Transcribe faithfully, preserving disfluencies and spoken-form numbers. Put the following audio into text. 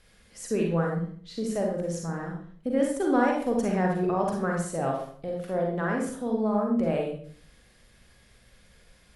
"Sweet one," she said with a smile, "it is delightful to have you all to myself, and for a nice whole long day."